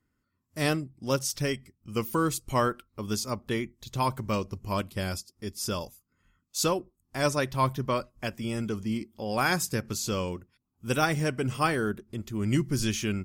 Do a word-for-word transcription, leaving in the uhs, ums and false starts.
And let's take the first part of this update to talk about the podcast itself. So, as I talked about at the end of the last episode, that I had been hired into a new position